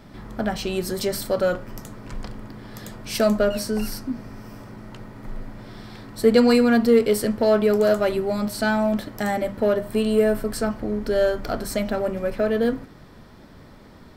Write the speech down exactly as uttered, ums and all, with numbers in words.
I'd actually use it just for the showing purposes. So then what you want to do is import your wherever you want sound and import a video, for example, the, at the same time when you recorded it.